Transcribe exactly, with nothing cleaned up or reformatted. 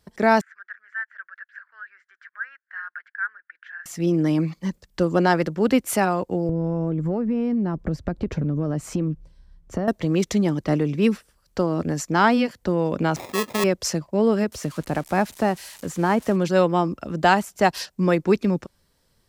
Якраз модернізація роботи психологів з дітьми та батьками під час війни. Тобто вона відбудеться у Львові на проспекті Чорновола, сім. Це приміщення готелю Львів. Хто не знає, хто нас слухає, психологи, психотерапевти, знайте, можливо, вам вдасться в майбутньому